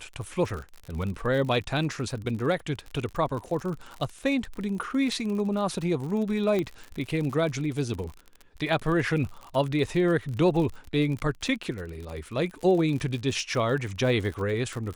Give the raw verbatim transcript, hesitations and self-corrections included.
ceased to flutter, and when prayer by tantras had been directed to the proper quarter, a faint but increasing luminosity of ruby light became gradually visible, the apparition of the etheric double being particularly lifelike owing to the discharge of Jaivic rays from the